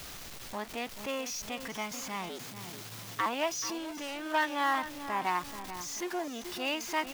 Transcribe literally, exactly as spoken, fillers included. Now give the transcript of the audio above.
お徹底してください。怪しい電話があったらすぐに警察